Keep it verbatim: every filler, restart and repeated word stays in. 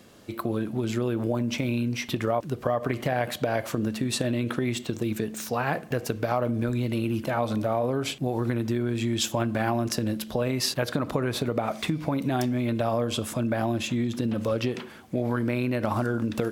It was really one change to drop the property tax back from the two cent increase to leave it flat. That's about a million eighty thousand dollars. What we're going to do is use fund balance in its place. That's going to put us at about two point nine million dollars of fund balance used in the budget. We'll remain at one hundred thirteen